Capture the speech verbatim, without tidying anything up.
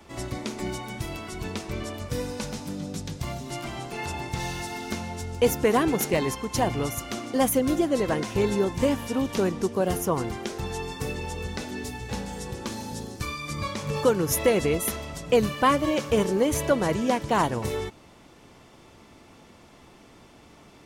Esperamos que al escucharlos, la semilla del Evangelio dé fruto en tu corazón. Con ustedes, el Padre Ernesto María Caro.